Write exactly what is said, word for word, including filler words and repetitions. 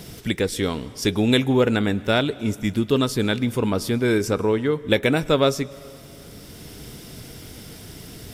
Explicación. Según el gubernamental Instituto Nacional de Información de Desarrollo, la canasta básica